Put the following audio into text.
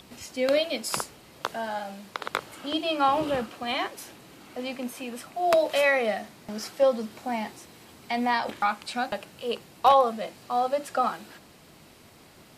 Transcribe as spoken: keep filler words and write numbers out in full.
it's doing. It's, um, it's eating all of their plants. As you can see, this whole area was filled with plants, and that rock truck ate all of it. All of it's gone.